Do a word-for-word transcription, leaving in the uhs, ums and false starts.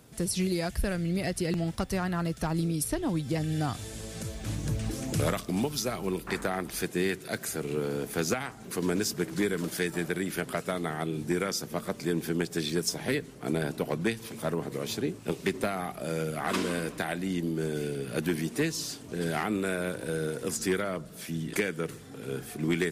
تسجيل أكثر من مئة ألف منقطع عن التعليم سنويا. رقم مفزع، والانقطاع عن الفتيات أكثر فزع. فما نسبة كبيرة من فتيات الريف انقطعنا عن الدراسة فقط لأن فما تسجيلات صحية أنا تقعد به في القرن واحد وعشرين. انقطاع عن تعليم أدو فيتيس، عن اضطراب في كادر في الولايات